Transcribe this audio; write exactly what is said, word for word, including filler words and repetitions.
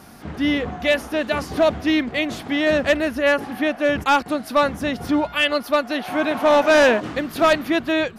Die Gäste, das Top-Team ins Spiel. Ende des ersten Viertels achtundzwanzig zu einundzwanzig für den VfL. Im zweiten Viertel